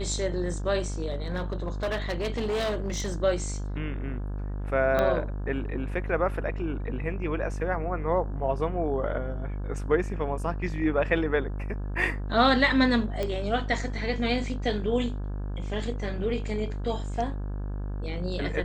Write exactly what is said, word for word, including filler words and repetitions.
مش السبايسي، يعني انا كنت بختار الحاجات اللي هي مش سبايسي. امم اه فالفكره بقى في الاكل الهندي والاسيوي عموما ان هو معظمه آه، سبايسي، فما انصحكيش بيه بقى، خلي بالك. اه لا، ما انا ب- يعني رحت اخدت حاجات معينه في التندوري. الفراخ التندوري كانت تحفه، يعني ال-